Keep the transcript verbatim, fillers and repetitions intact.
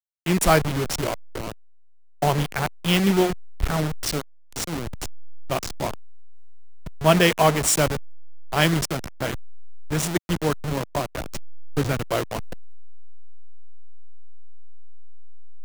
inside the U F C octagon on the annual Pound Series thus far. Monday, August seventh, I'm Spencer Knight. This is the Keyboard Killer podcast presented by One.